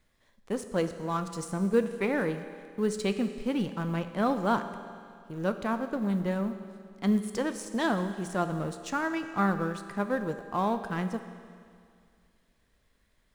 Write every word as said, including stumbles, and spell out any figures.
This place belongs to some good fairy who has taken pity on my ill luck." He looked out of the window, and instead of snow, he saw the most charming arbors covered with all kinds of